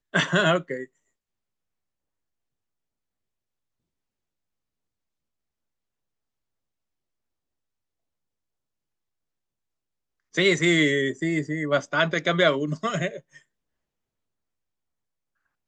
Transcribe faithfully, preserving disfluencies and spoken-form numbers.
Ok. Sí, sí, sí, sí, bastante cambia uno.